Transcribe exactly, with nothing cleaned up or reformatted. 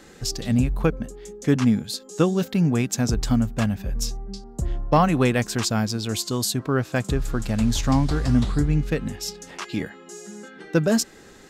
to any equipment. Good news, though lifting weights has a ton of benefits. Bodyweight exercises are still super effective for getting stronger and improving fitness. Here, the best